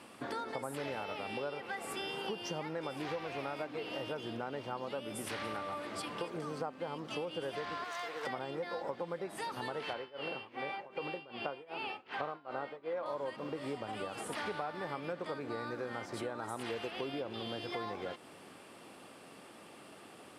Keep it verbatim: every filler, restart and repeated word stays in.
समझ में नहीं आ रहा था, मगर कुछ हमने मजलिसों में सुना था कि ऐसा जिंदाने शाम होता है बीबी सकीना का, तो इस हिसाब से हम सोच रहे थे कि किस तरीके से बनाएंगे। तो ऑटोमेटिक हमारे कार्यक्रम में हमने ऑटोमेटिक बनता गया और हम बनाते गए और ऑटोमेटिक ये बन गया। उसके बाद में हमने तो कभी गए नहीं थे, ना सीरिया ना हम गए थे, कोई भी हम में से कोई नहीं गया।